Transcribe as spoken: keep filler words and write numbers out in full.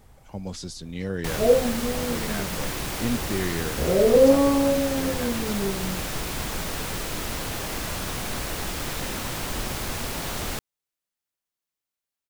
homocystinuria, where you have like inferior.